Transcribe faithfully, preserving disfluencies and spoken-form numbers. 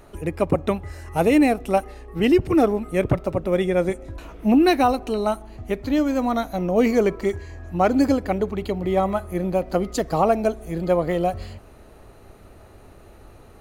எடுக்கப்பட்டும் அதே நேரத்தில் விழிப்புணர்வும் ஏற்படுத்தப்பட்டு வருகிறது. முன்ன காலத்திலலாம் எத்தனையோ விதமான நோய்களுக்கு மருந்துகள் கண்டுபிடிக்க முடியாமல் இருந்த தவிச்ச காலங்கள் இருந்த வகையில்